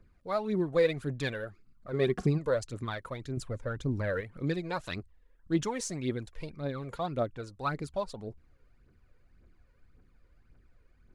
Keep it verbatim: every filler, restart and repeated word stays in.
While we were waiting for dinner, I made a clean breast of my acquaintance with her to Larry, omitting nothing, rejoicing even to paint my own conduct as black as possible.